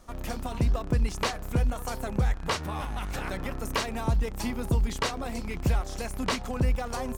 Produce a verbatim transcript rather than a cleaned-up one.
Kämpfer, lieber bin ich Ned Flanders als ein Wack-Rapper. Da gibt es keine Adjektive, so wie Sperma hingeklatscht. Lässt du die Kollegen allein,